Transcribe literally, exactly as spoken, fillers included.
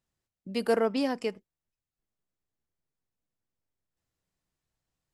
بيجربيها كده.